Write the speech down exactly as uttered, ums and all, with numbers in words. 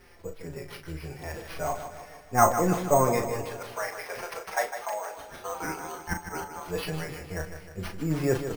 put through the extrusion head itself. Now installing it into the frame, because it's a tight tolerance position right in here, it's easiest to